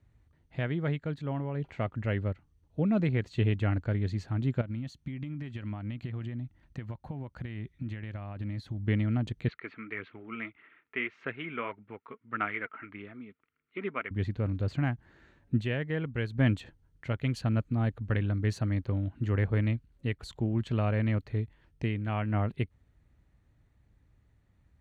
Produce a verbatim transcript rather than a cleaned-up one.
Heavy vehicle ਚਲਾਉਣ ਵਾਲੇ truck driver, ਉਹਨਾਂ ਦੇ ਹਿੱਤ 'ਚ ਇਹ ਜਾਣਕਾਰੀ ਅਸੀਂ ਸਾਂਝੀ ਕਰਨੀ ਹੈ। ਸਪੀਡਿੰਗ ਦੇ ਜੁਰਮਾਨੇ ਕਿਹੋ ਜਿਹੇ ਨੇ ਅਤੇ ਵੱਖੋ ਵੱਖਰੇ ਜਿਹੜੇ ਰਾਜ ਨੇ, ਸੂਬੇ ਨੇ, ਉਹਨਾਂ 'ਚ ਕਿਸ ਕਿਸਮ ਦੇ ਅਸੂਲ ਨੇ ਅਤੇ ਸਹੀ ਲੌਗ ਬੁੱਕ ਬਣਾਈ ਰੱਖਣ ਦੀ ਅਹਿਮੀਅਤ, ਇਹਦੇ ਬਾਰੇ ਵੀ ਅਸੀਂ ਤੁਹਾਨੂੰ ਦੱਸਣਾ। ਜੈ ਗਿੱਲ ਬ੍ਰਿਸਬੇਨ 'ਚ ਟਰੱਕਿੰਗ ਸਨਅਤ ਨਾਲ ਇੱਕ ਬੜੇ ਲੰਬੇ ਸਮੇਂ ਤੋਂ ਜੁੜੇ ਹੋਏ ਨੇ, ਇੱਕ ਸਕੂਲ ਚਲਾ ਰਹੇ ਨੇ ਉੱਥੇ ਅਤੇ ਨਾਲ ਨਾਲ ਇੱਕ